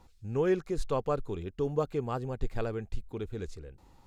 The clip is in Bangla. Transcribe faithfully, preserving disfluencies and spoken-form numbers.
নোয়েলকে স্টপার করে টোম্বাকে মাঝমাঠে খেলাবেন ঠিক করে ফেলেছিলেন